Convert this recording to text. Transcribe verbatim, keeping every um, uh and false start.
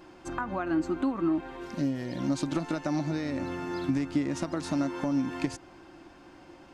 aguardan su turno. Eh, nosotros tratamos de, de que esa persona con que